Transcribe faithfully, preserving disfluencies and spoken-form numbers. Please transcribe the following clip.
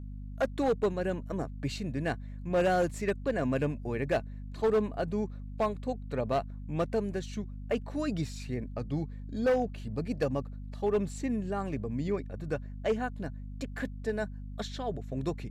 ꯑꯇꯣꯞꯄ ꯃꯔꯝ ꯑꯃ ꯄꯤꯁꯤꯟꯗꯨꯅ ꯃꯔꯥꯜ ꯁꯤꯔꯛꯄꯅ ꯃꯔꯝ ꯑꯣꯏꯔꯒ ꯊꯧꯔꯝ ꯑꯗꯨ ꯄꯥꯡꯊꯣꯛꯇ꯭ꯔꯕ ꯃꯇꯝꯗꯁꯨ ꯑꯩꯈꯣꯏꯒꯤ ꯁꯦꯟ ꯑꯗꯨ ꯂꯧꯈꯤꯕꯒꯤꯗꯃꯛ ꯊꯧꯔꯝ ꯁꯤꯟ-ꯂꯥꯡꯂꯤꯕ ꯃꯤꯑꯣꯏ ꯑꯗꯨꯗ ꯑꯩꯍꯥꯛꯅ ꯇꯤꯈꯠꯇꯅ ꯑꯁꯥꯎꯕ ꯐꯣꯡꯗꯣꯛꯈꯤ ꯫